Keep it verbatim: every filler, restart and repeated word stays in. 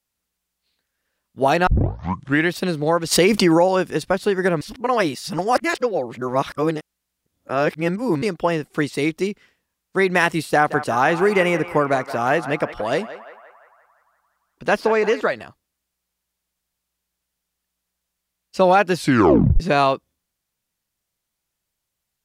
Why not? Peterson is more of a safety role, if, especially if you're going to spin away. And what? You're going uh, and boom, and playing free safety. Read Matthew Stafford's eyes. Read any of the quarterback's eyes. Make a play. But that's the way it is right now. So we'll have to see out.